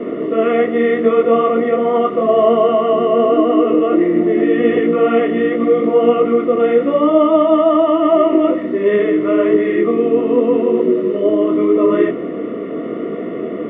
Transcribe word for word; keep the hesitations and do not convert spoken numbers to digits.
Éveillez-vous, on voudrait